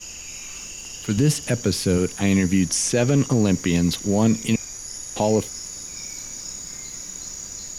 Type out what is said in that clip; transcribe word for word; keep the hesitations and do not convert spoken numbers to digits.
For this episode, I interviewed seven Olympians, one in Hall of